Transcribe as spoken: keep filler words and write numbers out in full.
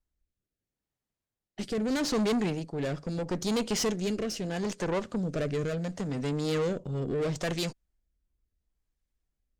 Es que algunas son bien ridículas, como que tiene que ser bien racional el terror como para que realmente me dé miedo o, o estar bien